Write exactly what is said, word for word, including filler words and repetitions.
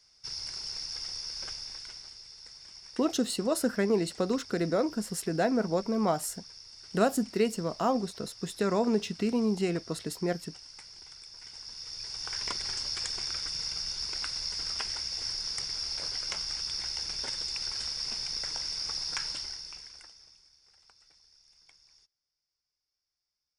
Лучше всего сохранились подушка ребенка со следами рвотной массы. двадцать третьего августа, спустя ровно четыре недели после смерти